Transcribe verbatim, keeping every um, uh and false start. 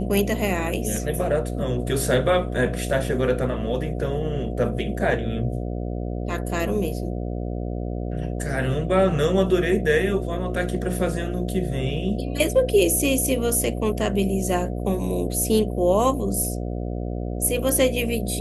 cinquenta reais. É, não é barato não. Que eu saiba, é, pistache agora tá na moda, então tá bem carinho. Tá caro mesmo. Caramba, não, adorei a ideia. Eu vou anotar aqui pra fazer ano que vem. E mesmo que se, se você contabilizar como cinco ovos, se você dividir